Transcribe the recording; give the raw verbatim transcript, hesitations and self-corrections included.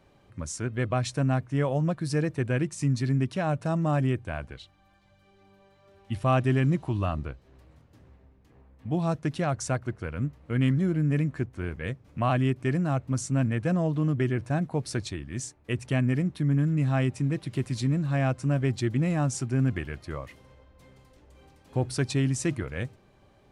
ve başta nakliye olmak üzere tedarik zincirindeki artan maliyetlerdir ifadelerini kullandı. Bu hattaki aksaklıkların, önemli ürünlerin kıtlığı ve maliyetlerin artmasına neden olduğunu belirten Kopsaçelis, etkenlerin tümünün nihayetinde tüketicinin hayatına ve cebine yansıdığını belirtiyor. Kopsaçelis'e göre,